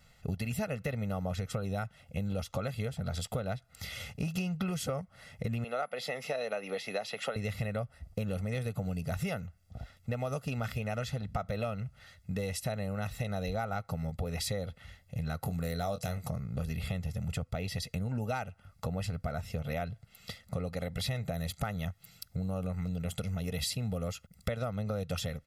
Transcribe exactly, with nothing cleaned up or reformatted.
utilizar el término homosexualidad en los colegios, en las escuelas, y que incluso eliminó la presencia de la diversidad sexual y de género en los medios de comunicación. De modo que imaginaros el papelón de estar en una cena de gala, como puede ser en la cumbre de la OTAN, con los dirigentes de muchos países, en un lugar como es el Palacio Real, con lo que representa en España uno de, los, de nuestros mayores símbolos. Perdón, vengo de toser.